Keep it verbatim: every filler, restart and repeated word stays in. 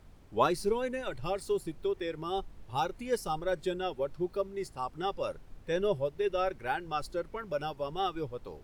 વાઇસરોયને અઢારસો સિત્તોતેરમાં ભારતીય સામ્રાજ્યના વટહુકમની સ્થાપના પર તેનો હોદ્દેદાર ગ્રાન્ડ માસ્ટર પણ બનાવવામાં આવ્યો હતો.